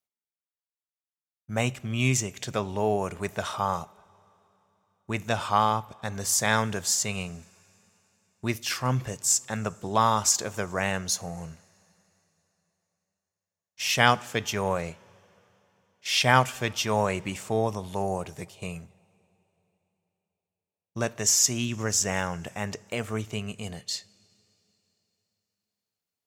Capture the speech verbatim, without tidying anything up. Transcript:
Make music to the Lord with the harp, with the harp and the sound of singing, with trumpets and the blast of the ram's horn. Shout for joy, shout for joy before the Lord the King. Let the sea resound and everything in it.